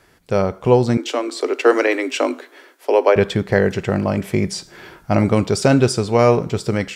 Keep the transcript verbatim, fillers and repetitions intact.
the closing chunk, so the terminating chunk, followed by the two carriage return line feeds. And I'm going to send this as well, just to make